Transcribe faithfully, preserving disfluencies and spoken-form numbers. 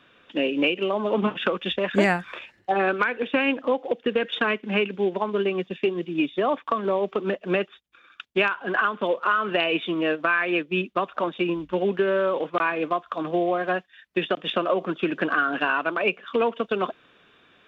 nee, Nederlander, om het zo te zeggen. Ja. Uh, maar er zijn ook op de website een heleboel wandelingen te vinden die je zelf kan lopen met, met ja, een aantal aanwijzingen waar je wie, wat kan zien broeden of waar je wat kan horen. Dus dat is dan ook natuurlijk een aanrader. Maar ik geloof dat er nog